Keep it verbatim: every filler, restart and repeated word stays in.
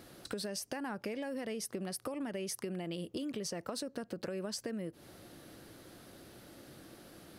keskuses täna kella üheteistkümnest kolmeteistkümneni Inglise kasutatud rõivaste müük.